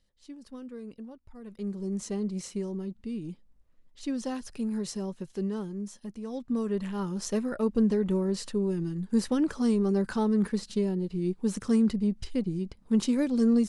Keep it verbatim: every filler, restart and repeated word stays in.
She was wondering in what part of England Sandy Seal might be. She was asking herself if the nuns at the old moated house ever opened their doors to women whose one claim on their common Christianity was the claim to be pitied. When she heard Linley's